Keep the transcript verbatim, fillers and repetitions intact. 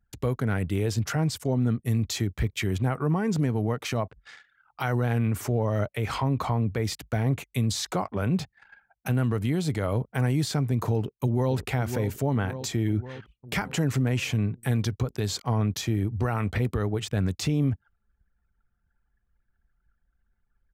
spoken ideas and transform them into pictures. Now, it reminds me of a workshop I ran for a Hong Kong-based bank in Scotland a number of years ago, and I used something called a World Cafe world, format world, to world, capture information and to put this onto brown paper, which then the team